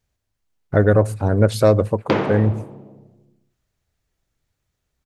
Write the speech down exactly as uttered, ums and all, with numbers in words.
حاجة رفع عن نفسي أقعد أفكر تاني.